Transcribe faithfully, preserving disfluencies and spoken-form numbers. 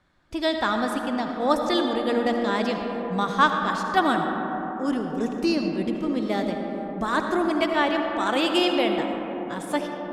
വിദ്യാർത്ഥികൾ താമസിക്കുന്ന ഹോസ്റ്റൽ മുറികളുടെ കാര്യം മഹാകഷ്ടമാണ്. ഒരു വൃത്തിയും വെടിപ്പുമില്ലാതെ. ബാത്റൂമിന്റെ കാര്യം പറയുകയും വേണ്ട, അസഹ്യം.